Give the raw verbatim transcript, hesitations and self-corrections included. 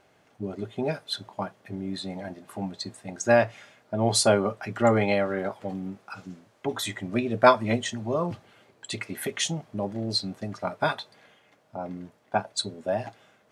worth looking at. Some quite amusing and informative things there, and also a growing area on um, books you can read about the ancient world, particularly fiction, novels and things like that. Um, that's all there.